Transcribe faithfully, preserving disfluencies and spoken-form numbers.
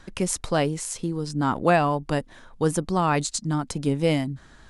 took his place. He was not well, but was obliged not to give in.